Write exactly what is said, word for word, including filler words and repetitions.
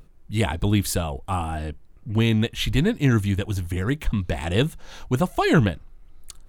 Yeah, I believe so. Uh, when she did an interview that was very combative with a fireman.